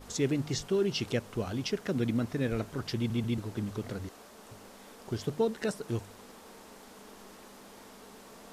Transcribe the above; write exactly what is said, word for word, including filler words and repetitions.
sia eventi storici che attuali, cercando di mantenere l'approccio di dico che mi contraddistingue. Questo podcast è